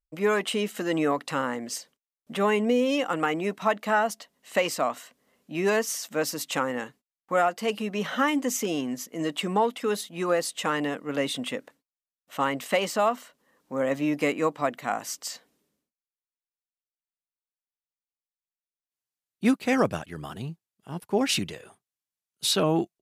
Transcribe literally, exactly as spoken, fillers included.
Bureau Chief for The New York Times. Join me on my new podcast, Face Off, U S versus China, where I'll take you behind the scenes in the tumultuous U S China relationship. Find Face Off wherever you get your podcasts. You care about your money. Of course you do. So